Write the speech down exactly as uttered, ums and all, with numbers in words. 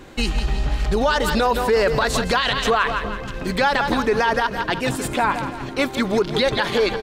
The war is not fair, but you gotta try. You gotta put the ladder against the sky if you would get ahead.